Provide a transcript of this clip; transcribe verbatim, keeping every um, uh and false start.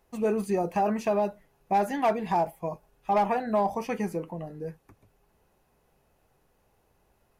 روز به روز زیادتر می شود و از این قبیل حرفها، خبرهای ناخوش و کسل کننده.